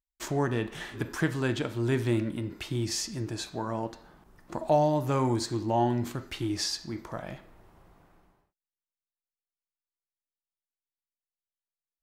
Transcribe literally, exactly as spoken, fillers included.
afforded the privilege of living in peace in this world. For all those who long for peace, we pray.